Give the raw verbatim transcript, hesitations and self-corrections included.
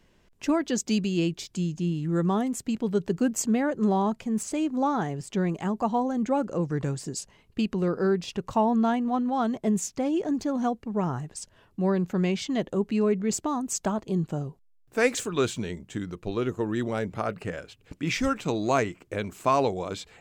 Georgia's D B H D D reminds people that the Good Samaritan law can save lives during alcohol and drug overdoses. People are urged to call nine one one and stay until help arrives. More information at opioid response dot info. Thanks for listening to the Political Rewind podcast. Be sure to like and follow us